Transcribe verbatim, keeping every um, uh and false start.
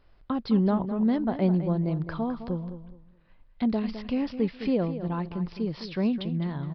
I do not remember anyone named Cawthorne, and I scarcely feel that I can see a stranger now.